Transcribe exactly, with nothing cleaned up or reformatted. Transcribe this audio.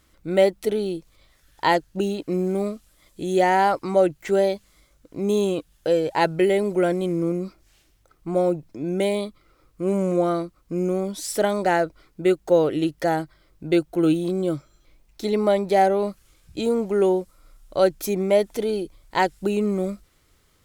metri, akpi, nnu, yaa, mɔ́ɔ́tch́ɔ́ɛ ni e ablɛ́ŋgwlɛn ni nnun mɔ mɛ́ wumwa nnu sráŋgab beko lika beklo yinyo. Kilimanjaro inglo ɔti mɛ́tri akpi nnu.